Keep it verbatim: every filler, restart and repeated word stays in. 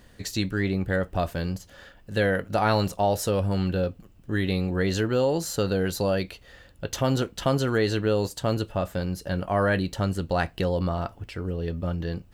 sixty breeding pair of puffins. There, the island's also home to breeding razorbills, so there's like a tons of tons of razorbills, tons of puffins, and already tons of black guillemot, which are really abundant.